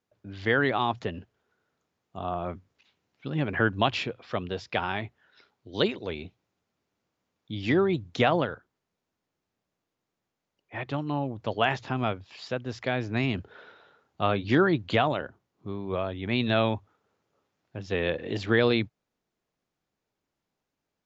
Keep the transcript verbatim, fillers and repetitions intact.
very often. Uh, really haven't heard much from this guy lately. Uri Geller. I don't know the last time I've said this guy's name. Uh, Uri Geller, who uh, you may know as an Israeli